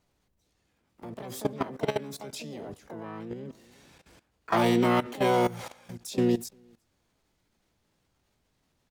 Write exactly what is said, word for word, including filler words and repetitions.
Pro vstup na Ukrajinu stačí očkování a jinak tím víc